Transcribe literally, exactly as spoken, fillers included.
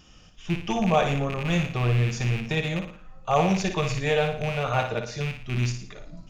Su tumba y monumento en el cementerio aún se consideran una atracción turística.